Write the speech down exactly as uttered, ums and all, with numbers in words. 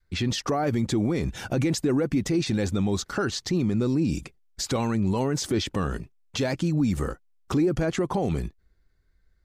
striving to win against their reputation as the most cursed team in the league. Starring Lawrence Fishburne, Jackie Weaver, Cleopatra Coleman,